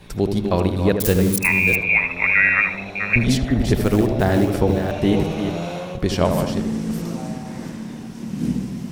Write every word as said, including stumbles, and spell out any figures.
wo die Alliierten ist bei der Verurteilung von der Beschaffung.